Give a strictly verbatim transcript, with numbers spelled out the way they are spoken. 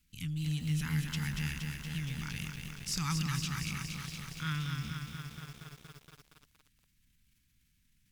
immediate desire to try that, hearing about it. So I would not try it. Um,